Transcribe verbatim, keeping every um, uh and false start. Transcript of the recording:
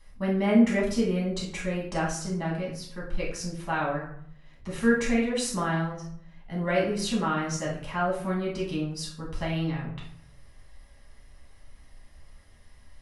When men drifted in to trade dust and nuggets for picks and flour, the fur traders smiled and rightly surmised that the California diggings were playing out.